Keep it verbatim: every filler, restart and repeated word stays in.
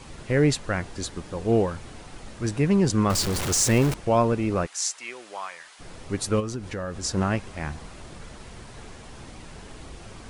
Harry's practice with the oar was giving his muscles the same quality like steel wire which those of Jarvis and Ike had.